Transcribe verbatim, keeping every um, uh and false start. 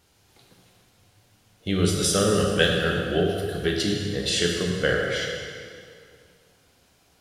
He was the son of Ventnor Wolfe Kavichy and Shifra Barash.